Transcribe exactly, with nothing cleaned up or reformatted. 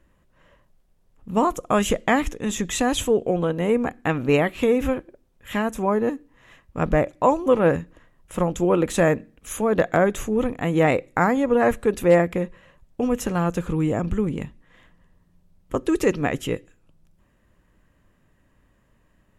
Wat als je echt een succesvol ondernemer en werkgever gaat worden, waarbij anderen verantwoordelijk zijn voor de uitvoering en jij aan je bedrijf kunt werken om het te laten groeien en bloeien? Wat doet dit met je?